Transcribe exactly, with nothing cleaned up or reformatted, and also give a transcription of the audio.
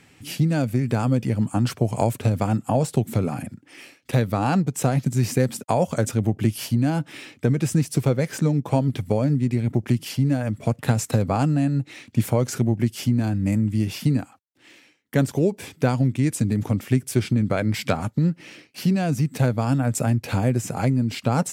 China will damit ihrem Anspruch auf Taiwan Ausdruck verleihen. Taiwan bezeichnet sich selbst auch als Republik China. Damit es nicht zu Verwechslungen kommt, wollen wir die Republik China im Podcast Taiwan nennen. Die Volksrepublik China nennen wir China. Ganz grob, darum geht's in dem Konflikt zwischen den beiden Staaten. China sieht Taiwan als einen Teil des eigenen Staats